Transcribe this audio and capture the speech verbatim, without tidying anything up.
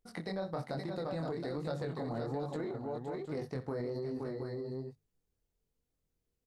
que tengas bastantito tiempo y te gusta hacer como el road trip, que este pues, pues